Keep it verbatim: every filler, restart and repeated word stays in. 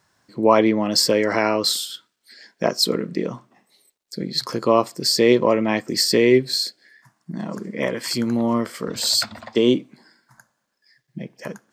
Why do you want to sell your house? That sort of deal. So you just click off the save, automatically saves. Now we add a few more for state. Make that